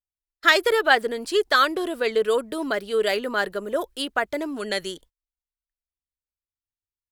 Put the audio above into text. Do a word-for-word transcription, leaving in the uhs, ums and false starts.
హైదరాబాదు నుంచి తాండూర్ వెళ్ళు రోడ్డు మరియు రైలు మార్గములో ఈ పట్టణం ఉన్నది.